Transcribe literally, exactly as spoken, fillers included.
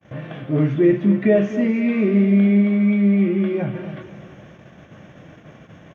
Je vais tout casser.